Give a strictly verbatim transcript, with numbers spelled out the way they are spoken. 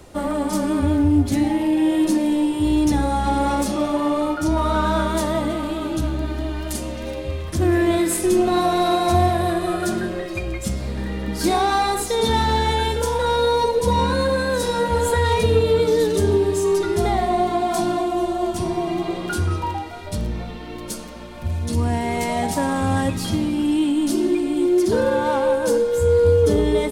Where the tree